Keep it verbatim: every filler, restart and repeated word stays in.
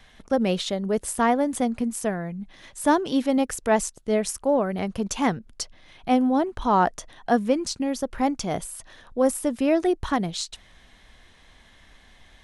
Proclamation with silence and concern. Some even expressed their scorn and contempt, and one pot, a vintner's apprentice, was severely punished.